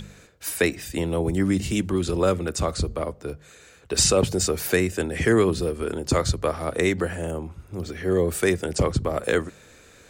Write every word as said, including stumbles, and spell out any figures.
faith. You know, when you read Hebrews eleven, it talks about the the substance of faith and the heroes of it. And it talks about how Abraham was a hero of faith. And it talks about every